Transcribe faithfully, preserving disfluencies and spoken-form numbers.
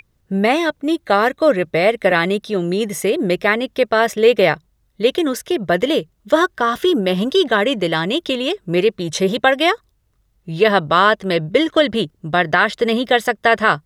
मैं अपनी कार को रिपेयर कराने की उम्मीद से मैकेनिक के पास ले गया, लेकिन उसके बदले वह काफी महंगी गाड़ी दिलाने के लिए मेरे पीछे ही पड़ गया। यह बात मैं बिल्कुल भी बर्दाश्त नहीं कर सकता था।